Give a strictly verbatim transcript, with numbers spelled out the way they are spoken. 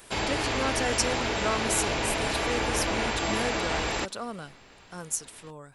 Did not I tell you long since that feathers wound no bride but honour? Answered Flora.